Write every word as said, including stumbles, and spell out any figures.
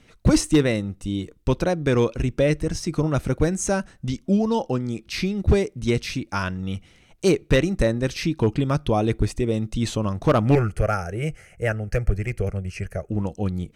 Questi eventi potrebbero ripetersi con una frequenza di uno ogni cinque dieci anni e, per intenderci, col clima attuale questi eventi sono ancora molto rari e hanno un tempo di ritorno di circa uno ogni